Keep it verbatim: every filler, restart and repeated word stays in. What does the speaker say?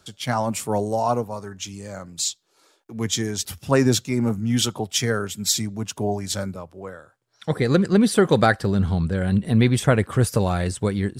a challenge for a lot of other G Ms, which is to play this game of musical chairs and see which goalies end up where. Okay, let me let me circle back to Lindholm there and, and maybe try to crystallize what you're